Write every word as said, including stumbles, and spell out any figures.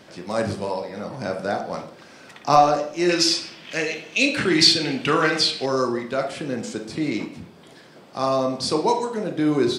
you might as well, you know, have that one, uh, is an increase in endurance or a reduction in fatigue. Um, so what we're going to do is